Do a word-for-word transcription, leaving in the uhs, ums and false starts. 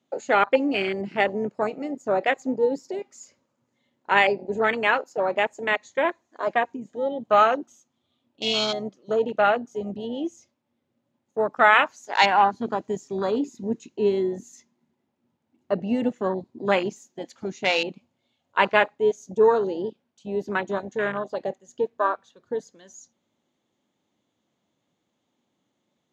shopping and had an appointment, so I got some glue sticks. I was running out, so I got some extra. I got these little bugs and ladybugs and bees for crafts. I also got this lace, which is a beautiful lace that's crocheted. I got this doily to use in my junk journals. I got this gift box for Christmas.